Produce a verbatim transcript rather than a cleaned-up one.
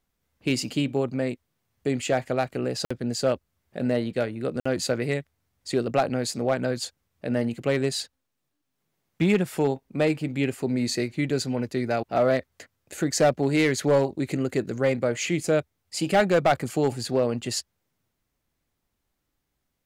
Here's your keyboard, mate. Boom shakalaka, let's open this up. And there you go. You got the notes over here. So you got the black notes and the white notes. And then you can play this. Beautiful, making beautiful music. Who doesn't want to do that? Alright. For example, here as well, we can look at the rainbow shooter. So you can go back and forth as well and just